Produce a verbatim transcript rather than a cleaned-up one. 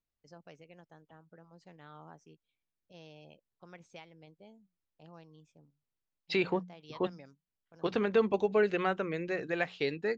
esos países que no están tan promocionados así eh, comercialmente, es buenísimo. Me Sí, jus- encantaría jus- también conocer. justamente un poco por el tema también de, de la gente